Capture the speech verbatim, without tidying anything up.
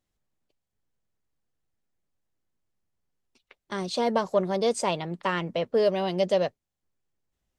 อ่าใช่บางคนเขาจะใส่น้ำตาลไปเพิ่มแล้วมันก็จะแบบ